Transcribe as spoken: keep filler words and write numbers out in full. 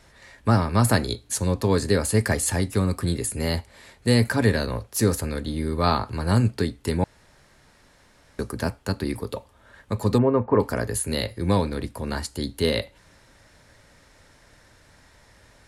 まあまさにその当時では世界最強の国ですね。で、彼らの強さの理由は、まあなんと言っても、だったということ。まあ、子供の頃からですね、馬を乗りこなしていて、